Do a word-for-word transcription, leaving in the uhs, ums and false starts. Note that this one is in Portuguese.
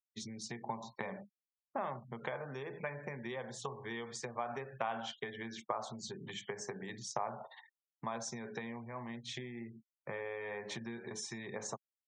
não sei quanto tempo. Não, eu quero ler para entender, absorver, observar detalhes que às vezes passam despercebidos, sabe? Mas assim, eu tenho realmente é, tido esse, essa